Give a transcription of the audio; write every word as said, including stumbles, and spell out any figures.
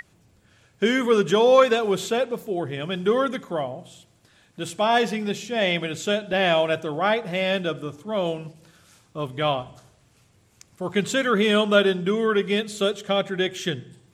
who for the joy that was set before him endured the cross, despising the shame, and is set down at the right hand of the throne of God. For consider him that endured against such contradiction,